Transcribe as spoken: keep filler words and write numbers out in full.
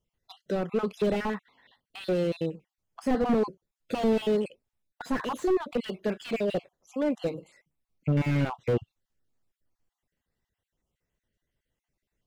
el actor no quiera, eh, o sea, como que, o sea, hacen lo que el lector quiere ver, ¿sí me entiendes? Mm, ok.